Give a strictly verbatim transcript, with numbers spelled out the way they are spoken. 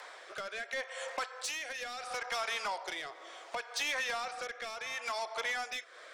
कर रहे हैं कि पच्ची हजार सरकारी नौकरियां पच्ची हजार सरकारी नौकरियां दी